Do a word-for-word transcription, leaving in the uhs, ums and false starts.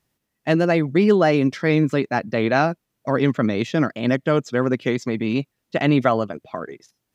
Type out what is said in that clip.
And then I relay and translate that data or information or anecdotes, whatever the case may be, to any relevant parties.